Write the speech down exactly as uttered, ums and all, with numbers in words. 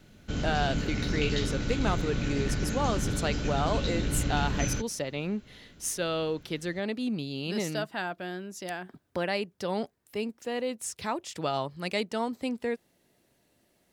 uh, the creators of Big Mouth would use as well. As it's like, well, it's a high school setting, so kids are going to be mean. This and, stuff happens, yeah. But I don't think that it's couched well. Like, I don't think there's